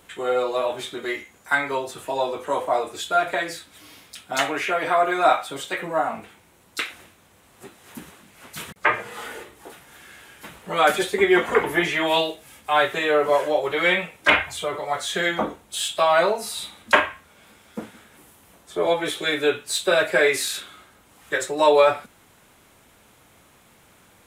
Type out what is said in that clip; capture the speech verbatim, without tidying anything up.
which will obviously be angled to follow the profile of the staircase. And I'm going to show you how I do that, so stick around. Right, just to give you a quick visual idea about what we're doing. So I've got my two stiles. So obviously the staircase gets lower